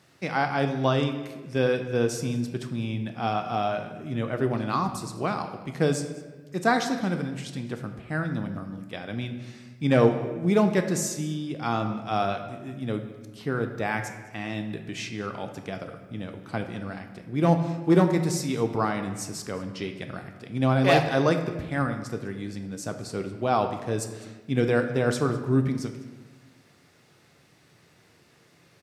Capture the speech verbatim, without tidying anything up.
I, I like the the scenes between uh, uh, you know everyone in ops as well, because it's actually kind of an interesting different pairing than we normally get. I mean, you know, we don't get to see um, uh, you know Kira, Dax, and Bashir all together, you know, kind of interacting. We don't we don't get to see O'Brien and Sisko and Jake interacting. You know, and I yeah. like I like the pairings that they're using in this episode as well, because you know they're they're sort of groupings of